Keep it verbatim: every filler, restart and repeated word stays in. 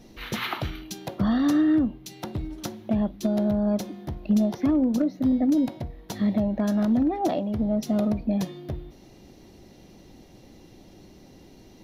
Wow, dapat dinosaurus teman-teman. Ada yang tahu namanya nggak ini dinosaurusnya?